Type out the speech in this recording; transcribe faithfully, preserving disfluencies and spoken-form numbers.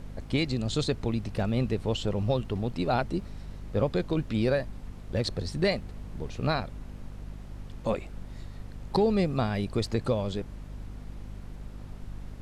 Saccheggi, non so se politicamente fossero molto motivati, però per colpire l'ex presidente Bolsonaro. Poi, come mai queste cose?